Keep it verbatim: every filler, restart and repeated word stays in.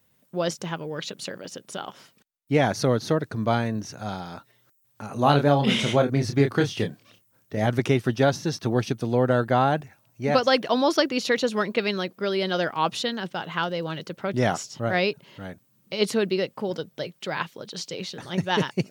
was to have a worship service itself. Yeah, so it sort of combines uh, a lot of elements of what it means to be a Christian, to advocate for justice, to worship the Lord our God. Yes. But like almost like these churches weren't giving like really another option about how they wanted to protest, yeah, right? Right. right. It, so it'd be like cool to like draft legislation like that.